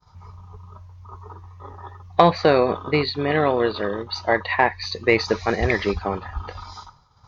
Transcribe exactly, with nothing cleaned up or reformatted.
Also, these mineral reserves are taxed based upon energy content.